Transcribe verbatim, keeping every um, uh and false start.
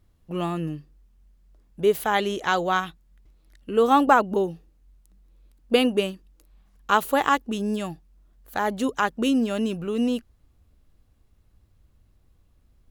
glɔnu befali awa lorong gbagbo gbengben afue akpinyo faju akpinyo ni bluni